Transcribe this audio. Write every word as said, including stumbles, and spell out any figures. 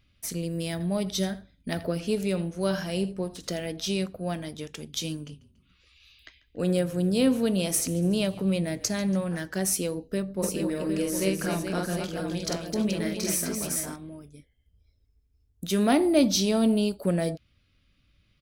asilimia moja, na kwa hivyo mvua haipo, tutarajie kuwa na joto jingi. Unyevunyevu ni asilimia kumi na tano na kasi ya upepo imeongezeka mpaka kilomita kumi na tisa kwa saa moja. Jumanne jioni kuna